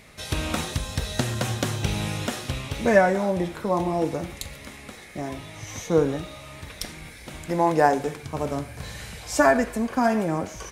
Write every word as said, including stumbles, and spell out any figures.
Bayağı yoğun bir kıvam aldı. Yani şöyle. Limon geldi havadan. Şerbetim kaynıyor.